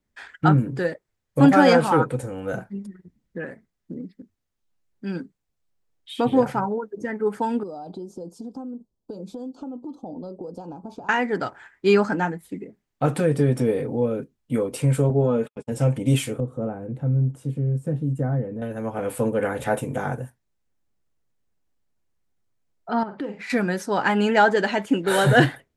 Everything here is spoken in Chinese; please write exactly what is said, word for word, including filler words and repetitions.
啊，嗯，对，风文化车也好啊，上是有不同的。嗯，对，肯定是，嗯，包括是啊。房屋的建筑风格啊这些，其实他们本身他们不同的国家，哪怕是挨着的，也有很大的区别。啊，对对对，我有听说过，好像像比利时和荷兰，他们其实算是一家人，但是他们好像风格上还差挺大的。啊，对，是没错，哎，您了解的还挺多的。